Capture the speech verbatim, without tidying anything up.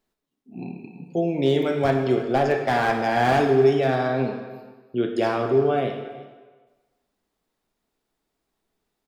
อืมพรุ่งนี้มันวันหยุดราชการนะรู้หรือยังหยุดยาวด้วย